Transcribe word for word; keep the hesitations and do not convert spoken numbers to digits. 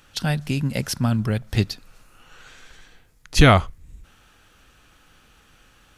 Streit gegen Ex-Mann Brad Pitt. Tja.